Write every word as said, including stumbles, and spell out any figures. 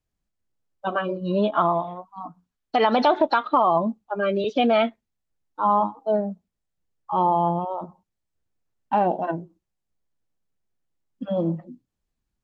ประมาณนี้อ๋อแต่เราไม่ต้องสต็อกของประมาณนี้ใช่ไหมอ๋อเอออ๋อเออเอออืม